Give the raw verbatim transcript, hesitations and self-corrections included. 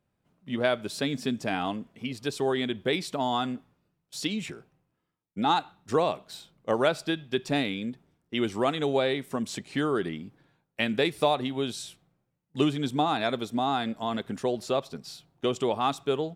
you have the Saints in town. He's disoriented based on seizure, not drugs. Arrested, detained. He was running away from security, and they thought he was losing his mind, out of his mind on a controlled substance. Goes to a hospital.